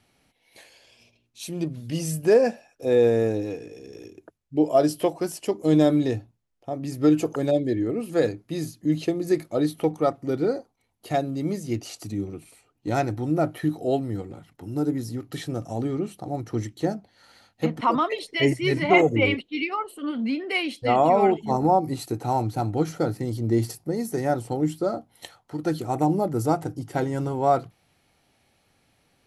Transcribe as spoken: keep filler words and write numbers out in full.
Şimdi bizde eee, bu aristokrasi çok önemli. Tamam, biz böyle çok önem veriyoruz ve biz ülkemizdeki aristokratları kendimiz yetiştiriyoruz. Yani bunlar Türk olmuyorlar. Bunları biz yurt dışından alıyoruz, tamam, çocukken. E Hep bunlar tamam işte siz ecnebi hep oluyor. devşiriyorsunuz, din Yahu değiştirtiyorsunuz. tamam işte, tamam, sen boş ver, seninkini değiştirmeyiz de yani sonuçta buradaki adamlar da zaten İtalyanı var,